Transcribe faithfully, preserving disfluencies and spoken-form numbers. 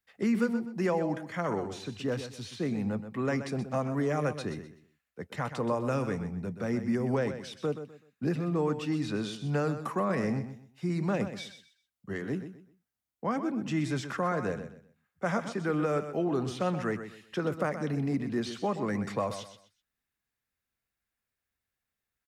Even the old carols suggest a scene of blatant unreality. The cattle are lowing, the baby awakes, but little Lord Jesus, no crying he makes. Really? Why wouldn't Jesus cry then? Perhaps he'd alert all and sundry to the fact that he needed his swaddling cloths.